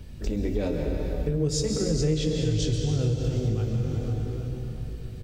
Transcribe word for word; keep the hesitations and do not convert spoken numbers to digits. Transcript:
Together. And with synchronization, there's just one other thing you might know.